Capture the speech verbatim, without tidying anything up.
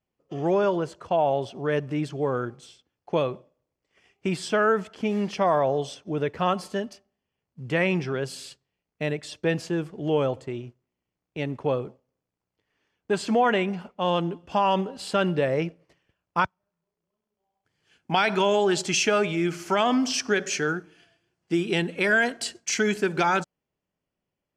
royalist calls read these words, quote, "He served King Charles with a constant, dangerous, and expensive loyalty," end quote. This morning on Palm Sunday, I, my goal is to show you from Scripture the inerrant truth of God's